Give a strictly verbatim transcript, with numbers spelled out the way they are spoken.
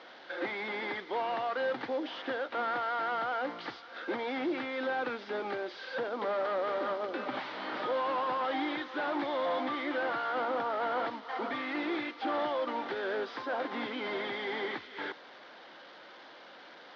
دیوار پشت عکس میلرزه مثل من، پاییزم و میرم بی تو رو به سردی.